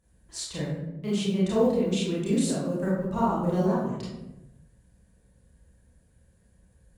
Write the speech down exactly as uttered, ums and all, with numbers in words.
asked her, and she had told him she would do so if her papa would allow it.